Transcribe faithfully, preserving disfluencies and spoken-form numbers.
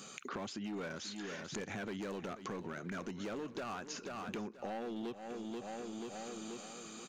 across the U S that have a yellow dot program. Now, the yellow dots don't all look all look all look all look